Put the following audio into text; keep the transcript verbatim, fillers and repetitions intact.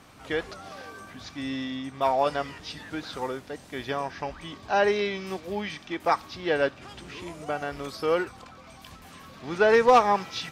cut, puisqu'il marronne un petit peu sur le fait que j'ai un champi. Allez, une rouge qui est partie, elle a dû toucher une banane au sol. Vous allez voir un petit